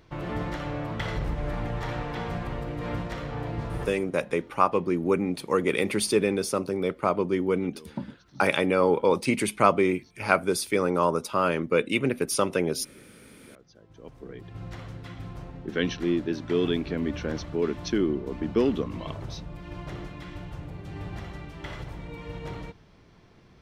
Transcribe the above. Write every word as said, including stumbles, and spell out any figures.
Thing that they probably wouldn't, or get interested into something they probably wouldn't. I, I know well, teachers probably have this feeling all the time, but even if it's something as outside to operate, eventually this building can be transported to or be built on Mars.